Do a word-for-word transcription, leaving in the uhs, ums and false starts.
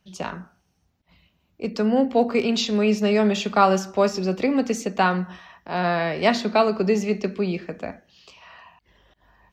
життя. І тому, поки інші мої знайомі шукали спосіб затриматися там, я шукала, куди звідти поїхати.